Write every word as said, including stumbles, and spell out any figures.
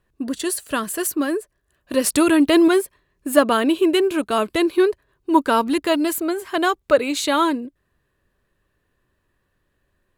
بہٕ چھس فرانسس منٛز ریسٹورینٹن منٛز زبانہ ہٕنٛدین رکاوٹن ہنٛد مقابلہٕ کرنس منٛز ہنا پریشان۔